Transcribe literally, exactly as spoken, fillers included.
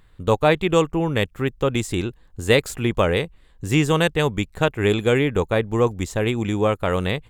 ডকাইতি দলটোৰ নেতৃত্ব দিছিল জেক স্লিপাৰে, যিজনে তেওঁ বিখ্যাত ৰেলগাড়ীৰ ডকাইতবোৰক বিচাৰি উলিওৱাৰ কাৰণে